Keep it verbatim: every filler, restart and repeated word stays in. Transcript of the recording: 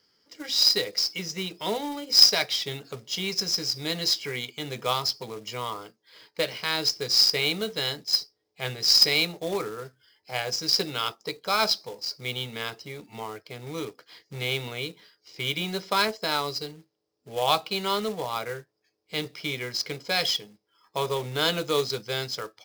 Chapter six is the only section of Jesus' ministry in the Gospel of John that has the same events and the same order as the Synoptic Gospels, meaning Matthew, Mark, and Luke, namely feeding the five thousand, walking on the water, and Peter's confession, although none of those events are